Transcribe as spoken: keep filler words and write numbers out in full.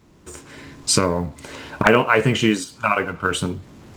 So I don't I think she's not a good person.